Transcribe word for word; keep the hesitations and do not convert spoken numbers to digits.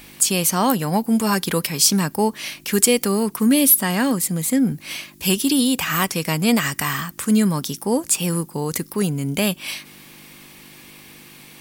지에서 영어 공부하기로 결심하고 교재도 구매했어요. 웃음 웃음. 백 일이 다 돼가는 아가 분유 먹이고 재우고 듣고 있는데